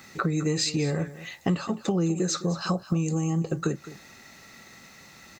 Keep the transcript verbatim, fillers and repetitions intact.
degree this year, and hopefully this will help me land a good